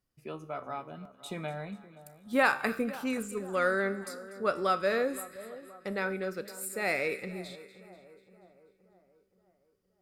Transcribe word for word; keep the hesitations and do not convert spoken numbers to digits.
feels about Robin to Mary. Yeah, I think he's learned what love is, and now he knows what to say, and he's